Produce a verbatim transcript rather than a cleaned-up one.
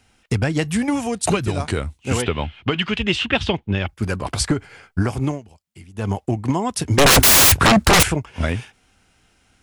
Eh ben, il y a du nouveau de ce Quoi côté-là. donc, justement ouais. bah, Du côté des super centenaires. Tout d'abord, parce que leur nombre, évidemment, augmente, mais plus profond. Ouais.